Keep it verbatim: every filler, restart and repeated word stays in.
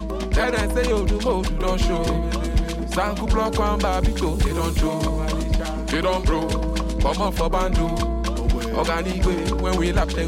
Let them say you do more, you don't show. Sanku block one babito, they don't show. They don't bro, come on for bandu. Organic way when we lap them.